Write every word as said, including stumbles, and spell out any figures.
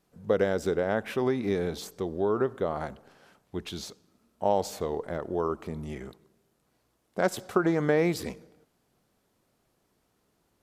but as it actually is the Word of God, which is also at work in you. That's pretty amazing.